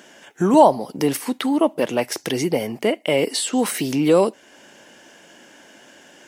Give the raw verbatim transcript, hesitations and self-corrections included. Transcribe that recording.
L'uomo del futuro per l'ex presidente è suo figlio.